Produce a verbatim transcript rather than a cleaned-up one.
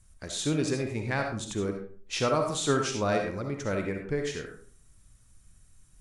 As soon as anything happens to it, shut off the searchlight and let me try to get a picture.